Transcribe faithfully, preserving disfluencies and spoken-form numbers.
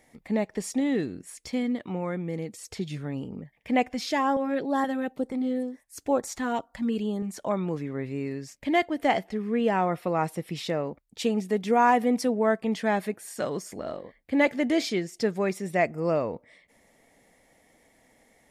Connect the snooze, ten more minutes to dream. Connect the shower, lather up with the news, sports talk, comedians, or movie reviews. Connect with that three-hour philosophy show. Change the drive into work and traffic so slow. Connect the dishes to voices that glow.